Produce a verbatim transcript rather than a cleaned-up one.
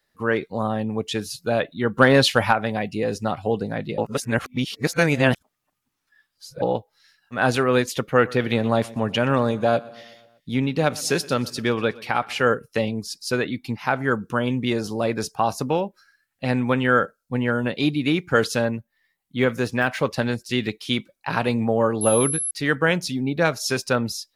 great line, which is that your brain is for having ideas, not holding ideas. So, as it relates to productivity in life more generally, that you need to have systems to be able to capture things so that you can have your brain be as light as possible. And when you're when you're an A D D person, you have this natural tendency to keep adding more load to your brain. So you need to have systems